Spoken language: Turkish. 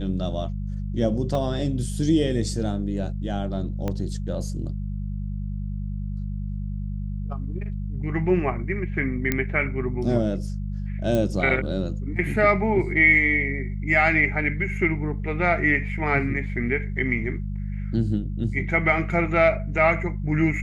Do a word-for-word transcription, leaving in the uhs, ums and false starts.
yanında var. Ya bu tamamen endüstriyi eleştiren bir yer- yerden ortaya çıkıyor aslında. Yani bir de grubun var değil mi senin? Bir metal grubun var. Evet. Evet Ee, abi, evet. Mesela bu e, yani hani bir sürü grupla da iletişim halindesindir eminim. Hı hı, hı E, hı. tabii Ankara'da daha çok blues